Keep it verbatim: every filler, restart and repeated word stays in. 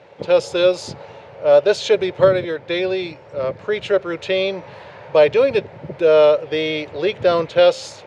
test is. Uh, this should be part of your daily uh, pre-trip routine. By doing the, uh, the leak down tests